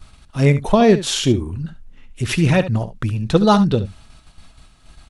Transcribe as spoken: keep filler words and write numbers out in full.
I inquired soon if he had not been to London.